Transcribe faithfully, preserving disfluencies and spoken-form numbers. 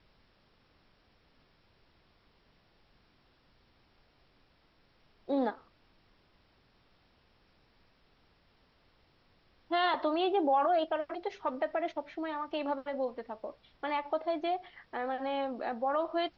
না। হ্যাঁ, তুমি এই যে বড় এই কারণে তো সব ব্যাপারে সবসময় আমাকে এইভাবে বলতে থাকো। মানে এক কথায় যে আহ, মানে আহ, বড় হয়ে